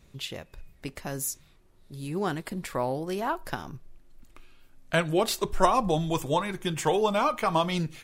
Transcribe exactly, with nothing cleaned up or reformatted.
relationship because you want to control the outcome. And what's the problem with wanting to control an outcome? I mean,